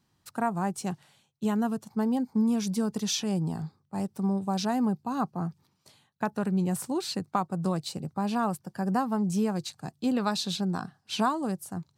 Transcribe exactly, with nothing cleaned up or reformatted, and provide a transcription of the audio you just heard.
в кровати, и она в этот момент не ждет решения. Поэтому, уважаемый папа, который меня слушает, папа дочери, пожалуйста, когда вам девочка или ваша жена жалуется,